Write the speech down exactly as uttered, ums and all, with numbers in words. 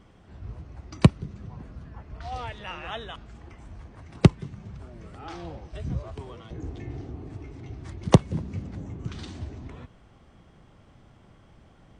¡Hala, hala! Eso es muy bueno.